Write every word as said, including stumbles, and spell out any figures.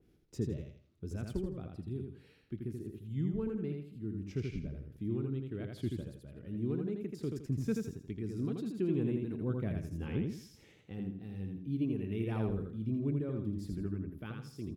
today. Because that's what we're about to do. Because if you want to make your nutrition better, if you want to make your exercise better, and you want to make it so it's consistent, because as much as doing an eight-minute workout is nice, and, and eating in an eight-hour eating window, doing some intermittent fasting, and